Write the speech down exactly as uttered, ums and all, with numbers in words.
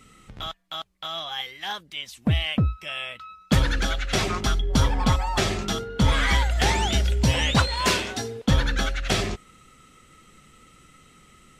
Oh, oh, oh, I love this record. Oh, oh, oh, oh, oh, oh, oh, oh, I love this record. Oh, oh, oh.